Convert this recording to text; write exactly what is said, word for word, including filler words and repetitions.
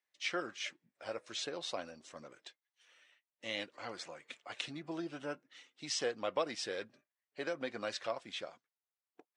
church had a for sale sign in front of it. And I was like, can you believe that? He said, my buddy said, hey, that would make a nice coffee shop.